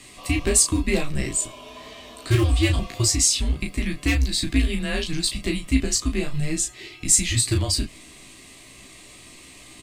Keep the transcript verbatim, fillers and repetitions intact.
des basco-béarnaises. Que l'on vienne en procession était le thème de ce pèlerinage de l'hospitalité basco-béarnaise, et c'est justement ce